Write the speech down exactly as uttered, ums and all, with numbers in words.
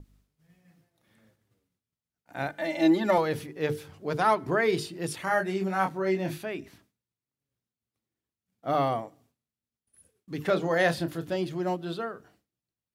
Uh, and, and, you know, if, if without grace, it's hard to even operate in faith. Uh, because we're asking for things we don't deserve.